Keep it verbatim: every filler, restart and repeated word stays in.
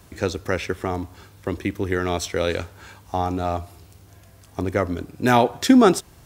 because of pressure from, from people here in Australia on, uh, on the government. Now, two months